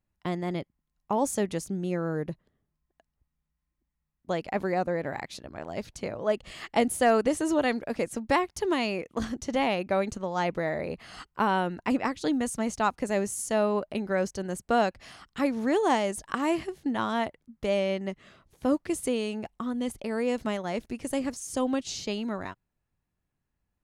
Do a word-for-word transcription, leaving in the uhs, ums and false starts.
And then it also just mirrored like every other interaction in my life too. Like, and so this is what I'm, okay. So back to my today going to the library. Um, I actually missed my stop because I was so engrossed in this book. I realized I have not been focusing on this area of my life because I have so much shame around